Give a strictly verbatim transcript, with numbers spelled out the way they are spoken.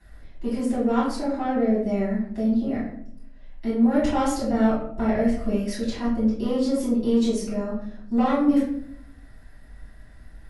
because the rocks are harder there than here, and more tossed about by earthquakes which happened ages and ages ago, long before